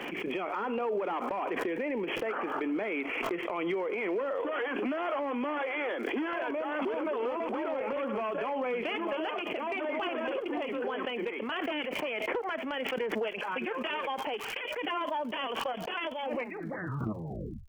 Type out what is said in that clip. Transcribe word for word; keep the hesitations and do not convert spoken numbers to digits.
piece of junk. I know what I bought. If there's any mistake that's been made, it's on your end. We're, Sir, it's not on my end. Here at Diamond, we don't, first of all, don't raise... Victor, let me, Victor, wait, let me tell you one thing, Victor. My dad has paid too much money for this wedding, so your dog gonna pay fifty dollars for a dollars ring.